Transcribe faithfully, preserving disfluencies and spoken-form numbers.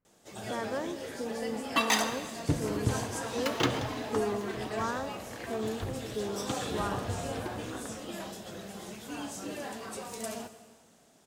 seven three nine three eight two one three two one.